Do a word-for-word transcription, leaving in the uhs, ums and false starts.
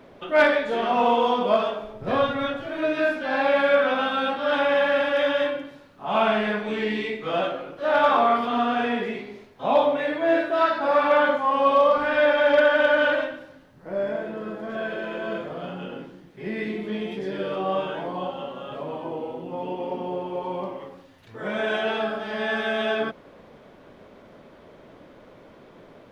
Great Jehovah, pilgrim through this barren land, I am weak, but thou art mighty. Hold me with thy powerful hand. Bread of heaven, feed me till I want no more. Bread